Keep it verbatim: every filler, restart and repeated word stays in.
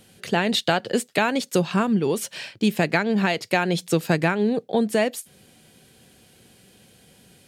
Kleinstadt ist gar nicht so harmlos, die Vergangenheit gar nicht so vergangen und selbst